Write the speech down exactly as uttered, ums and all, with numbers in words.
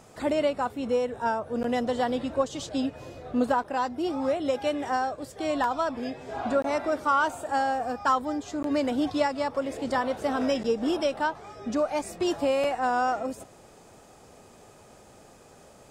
खड़े रहे काफ़ी देर, उन्होंने अंदर जाने की कोशिश की, मुज़ाकरात भी हुए, लेकिन उसके अलावा भी जो है कोई ख़ास ताउन शुरू में नहीं किया गया पुलिस की जानिब से। हमने ये भी देखा जो एस पी थे